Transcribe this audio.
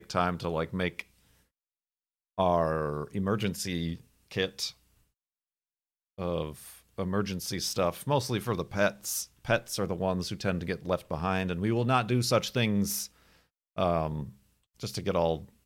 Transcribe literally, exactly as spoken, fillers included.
time to like make our emergency kit of emergency stuff, mostly for the pets. Pets are the ones who tend to get left behind, and we will not do such things um, just to get all